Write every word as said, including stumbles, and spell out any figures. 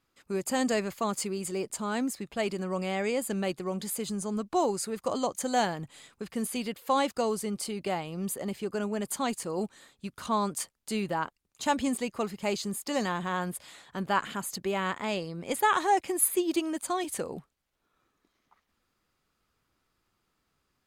We were turned over far too easily at times, we played in the wrong areas and made the wrong decisions on the ball, so we've got a lot to learn. We've conceded five goals in two games, and if you're going to win a title, you can't do that. Champions League qualification's still in our hands, and that has to be our aim. Is that her conceding the title?